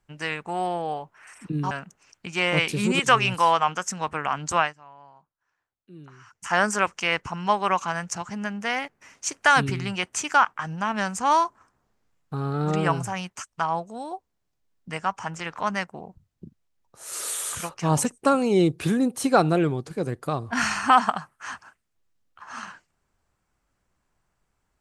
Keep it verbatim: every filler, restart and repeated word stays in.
만들고 음, 아, 이게 맞지. 소주 인위적인 거 중요하지. 남자친구가 별로 안 좋아해서 음, 자연스럽게 밥 먹으러 가는 척 했는데 식당을 빌린 음. 게 티가 안 나면서 우리 아, 영상이 탁 나오고 내가 반지를 꺼내고 그렇게 아, 먹었어. 색당이 빌린 티가 안 나려면 어떻게 해야 될까?